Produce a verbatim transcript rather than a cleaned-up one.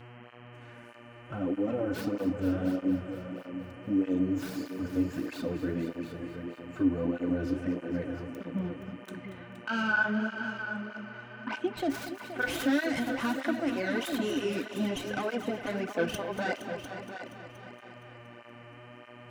Uh, what are some of the wins or things that you're celebrating for Rowan or as a family right now? Mm-hmm. Um, I think just for sure in the past couple of years, she, you know, she's always been fairly social, but